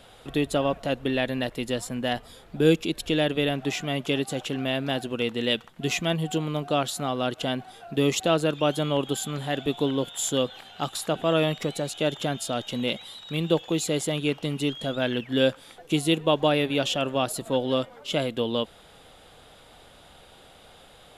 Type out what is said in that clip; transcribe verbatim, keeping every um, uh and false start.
Cavab tədbirləri nəticəsində böyük itkilər verən düşmən geri çəkilməyə məcbur edilib. Düşmən hücumunun qarşısını alarkən döyüşdə Azərbaycan ordusunun hərbi qulluqçusu, Akstapa rayon Köçəskər kənd sakini, min doqquz yüz səksən yeddinci il təvəllüdlü Gizir Babayev Yaşar Vasifoğlu şəhid olub.